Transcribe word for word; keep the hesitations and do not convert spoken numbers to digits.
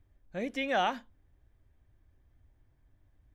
เฮ้ยจริงเหรอ